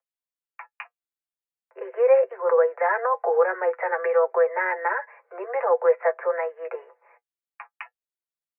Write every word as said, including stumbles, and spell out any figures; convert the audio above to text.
igĩrĩ igũrũ wa ithano kũhũra maita na mĩrongo ĩnana nĩ mĩrongo ĩtatũ na igĩrĩ.